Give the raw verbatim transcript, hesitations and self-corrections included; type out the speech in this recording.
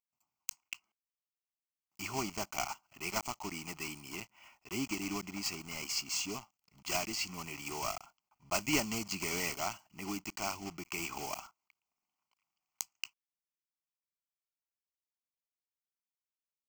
Iho ithaka rega bakuri-inĩ thĩinĩ rĩigĩrĩirwo ndirica-inĩ ya icicio nja rĩcinwo nĩ riũa. Mbathia nĩ njige wega nĩguo itikahumbĩke ihũa.